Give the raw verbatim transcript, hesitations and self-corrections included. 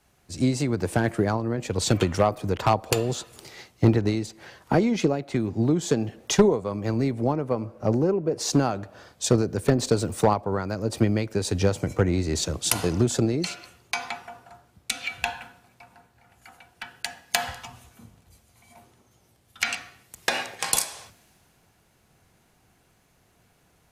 It's easy with the factory Allen wrench. It'll simply drop through the top holes into these. I usually like to loosen two of them and leave one of them a little bit snug so that the fence doesn't flop around. That lets me make this adjustment pretty easy. So simply loosen these.